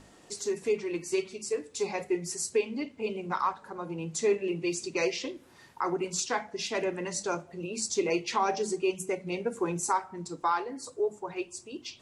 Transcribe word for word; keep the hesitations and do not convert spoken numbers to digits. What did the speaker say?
To the Federal Executive to have them suspended pending the outcome of an internal investigation. I would instruct the Shadow Minister of Police to lay charges against that member for incitement of violence or for hate speech.